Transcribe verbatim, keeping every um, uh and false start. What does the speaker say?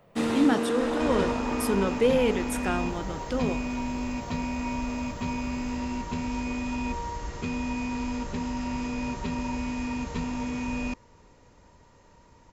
今ちょうどそのベール使うものと